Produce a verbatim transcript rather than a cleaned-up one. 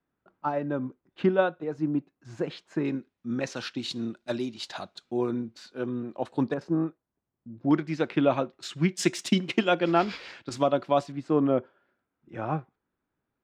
einem Killer, der sie mit sechzehn Messerstichen erledigt hat. Und, ähm, aufgrund dessen wurde dieser Killer halt Sweet Sixteen Killer genannt. Das war dann quasi wie so 'ne ja